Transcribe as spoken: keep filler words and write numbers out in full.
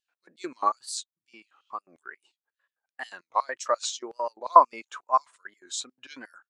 but you must be hungry, and I trust you will allow me to offer you some dinner.